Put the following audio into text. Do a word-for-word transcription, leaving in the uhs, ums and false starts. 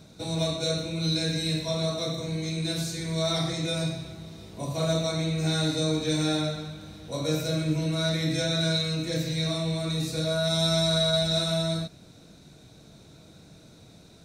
ربكم الذي خلقكم من نفس واحدة وخلق منها زوجها وبث منهما رجالا كثيرا ونساء